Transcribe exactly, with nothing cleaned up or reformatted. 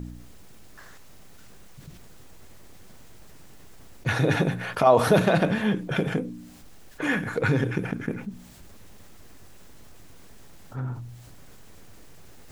Không.